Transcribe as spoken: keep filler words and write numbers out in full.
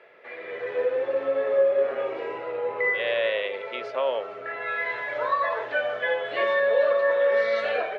Yay, he's home.